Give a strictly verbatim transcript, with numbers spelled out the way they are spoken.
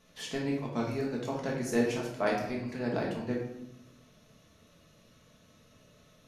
ständig operierende Tochtergesellschaft weiterhin unter der Leitung der